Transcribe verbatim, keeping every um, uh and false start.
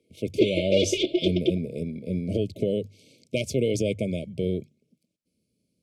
for three hours and, and, and, and hold court. That's what it was like on that boat.